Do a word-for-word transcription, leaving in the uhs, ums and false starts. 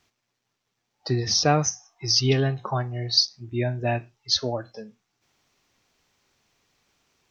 To the south is Yealand Conyers and beyond that is Wharton.